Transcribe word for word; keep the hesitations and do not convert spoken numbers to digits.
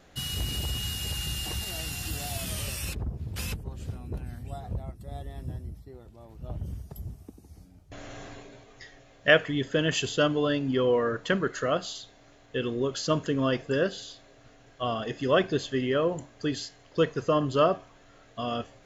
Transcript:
Flush down there. Whack out that end, then you see where it bubbles up. After you finish assembling your timber truss, it'll look something like this. Uh, if you like this video, please click the thumbs up. Uh,